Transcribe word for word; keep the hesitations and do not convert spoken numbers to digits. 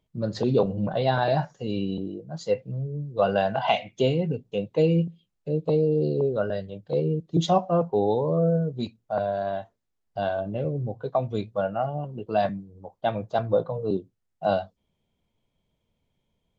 mình sử dụng a i á, thì nó sẽ gọi là nó hạn chế được những cái cái cái gọi là những cái thiếu sót đó của việc mà à, nếu một cái công việc mà nó được làm một trăm phần trăm bởi con người. Ờ,